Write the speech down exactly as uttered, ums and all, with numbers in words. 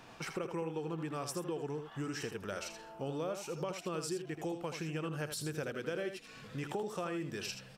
Baş prokurorluğunun binasına doğru yürüş ediblər. Onlar baş nazir Nikol Paşinyanın həbsini tələb edərək Nikol xaindir,